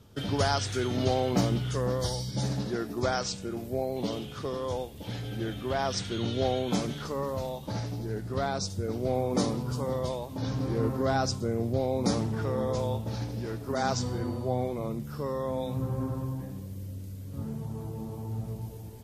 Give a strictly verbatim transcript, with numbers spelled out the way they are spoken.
Your grasp it won't uncurl. Your grasp it won't uncurl. Your grasp it won't uncurl. Your grasp it won't uncurl. Your grasp it won't uncurl. Your grasp it won't uncurl.